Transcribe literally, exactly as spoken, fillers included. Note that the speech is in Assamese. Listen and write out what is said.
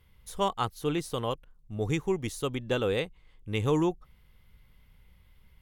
ঊনৈছশ আঠচল্লিশ চনত মহীশূৰ বিশ্ববিদ্যালয়ে নেহৰুক